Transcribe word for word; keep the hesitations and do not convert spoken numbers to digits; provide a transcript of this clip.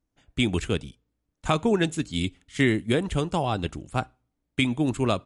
并不彻底。他供认自己是袁成盗案的主犯，并供出了